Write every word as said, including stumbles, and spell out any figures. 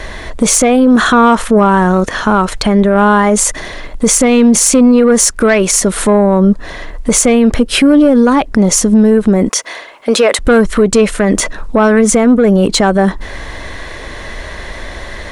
the same half-wild, half-tender eyes, the same sinuous grace of form, the same peculiar lightness of movement, and yet both were different while resembling each other.